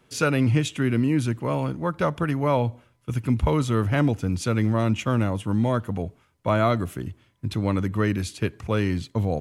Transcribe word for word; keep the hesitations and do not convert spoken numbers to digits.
setting history to music, well, it worked out pretty well for the composer of Hamilton, setting Ron Chernow's remarkable biography into one of the greatest hit plays of all